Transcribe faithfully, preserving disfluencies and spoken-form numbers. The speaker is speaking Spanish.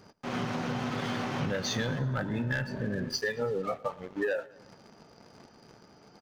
Nació en Malinas en el seno de una familia